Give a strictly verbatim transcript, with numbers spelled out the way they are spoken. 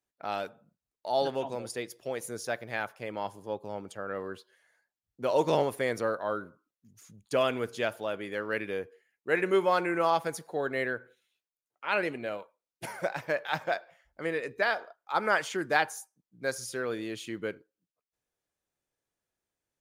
Uh, all of Oklahoma State's points in the second half came off of Oklahoma turnovers. The Oklahoma fans are are done with Jeff Lebby. They're ready to ready to move on to an offensive coordinator. I don't even know. I mean, that I'm not sure that's necessarily the issue, but